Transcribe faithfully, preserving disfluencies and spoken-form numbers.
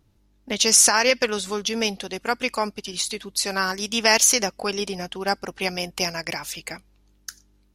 necessarie per lo svolgimento dei propri compiti istituzionali diversi da quelli di natura propriamente anagrafica.